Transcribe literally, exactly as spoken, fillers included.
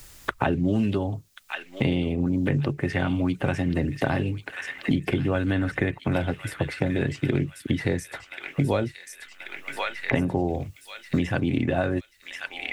al mundo, eh, un invento que sea muy trascendental y que yo al menos quede con la satisfacción de decir, "Uy, hice esto". Igual tengo mis habilidades